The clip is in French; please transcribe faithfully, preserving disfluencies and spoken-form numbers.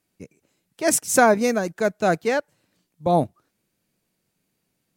Qu'est-ce qui s'en vient dans le cas de Tocchet? Bon,